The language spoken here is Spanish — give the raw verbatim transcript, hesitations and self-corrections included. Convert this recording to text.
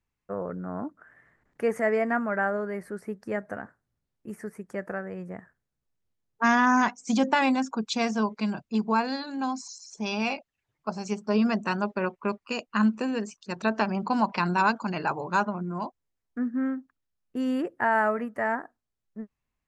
o no, que se había enamorado de su psiquiatra y su psiquiatra de ella. Ah, sí, yo también escuché eso, que no- igual no sé, o sea, si estoy inventando, pero creo que antes del psiquiatra también como que andaba con el abogado, ¿no? Ujú. Y ahorita